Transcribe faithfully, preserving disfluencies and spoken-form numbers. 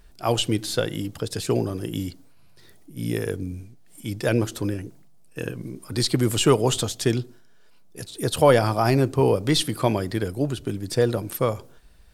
afsmitte sig i præstationerne i, i, øh, i Danmarks turnering. Øh, og det skal vi jo forsøge at ruste os til. Jeg, jeg tror, jeg har regnet på, at hvis vi kommer i det der gruppespil, vi talte om før,